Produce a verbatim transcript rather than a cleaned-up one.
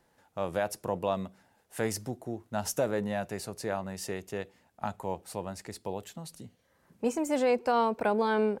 viac problém Facebooku, nastavenia tej sociálnej siete ako slovenskej spoločnosti? Myslím si, že je to problém